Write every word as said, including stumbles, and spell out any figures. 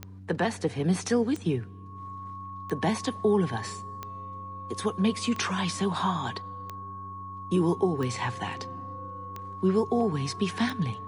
The best of him is still with you. The best of all of us. It's what makes you try so hard. You will always have that. We will always be family.